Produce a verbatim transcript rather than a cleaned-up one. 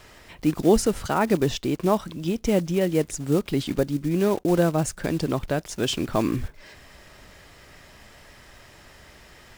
Die große Frage besteht noch, geht der Deal jetzt wirklich über die Bühne oder was könnte noch dazwischen kommen?